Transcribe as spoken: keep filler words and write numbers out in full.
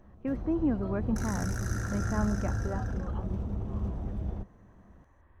He was thinking of the working class when he found the gap without him.